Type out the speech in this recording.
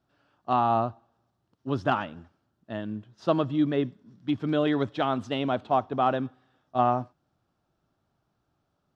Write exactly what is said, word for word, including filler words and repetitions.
uh, was dying. And some of you may be familiar with John's name. I've talked about him uh,